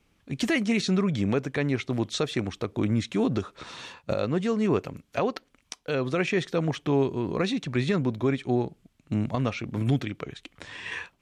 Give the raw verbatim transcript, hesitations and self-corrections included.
Китай интересен другим. Это, конечно, вот совсем уж такой низкий отдых, но дело не в этом. А вот возвращаясь к тому, что российский президент будет говорить о, о нашей внутренней повестке.